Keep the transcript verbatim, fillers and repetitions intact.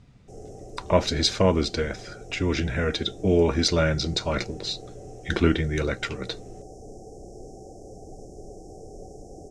After his father's death, George inherited all his lands and titles, including the electorate.